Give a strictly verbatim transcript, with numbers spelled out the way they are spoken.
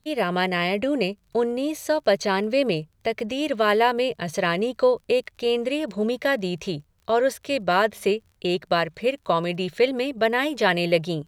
रामानायडू ने उन्नीस सौ पचानवे में तकदीरवाला में असरानी को एक केंद्रीय भूमिका दी थी और उसके बाद से एक बार फिर कॉमेडी फिल्में बनाई जाने लगीं।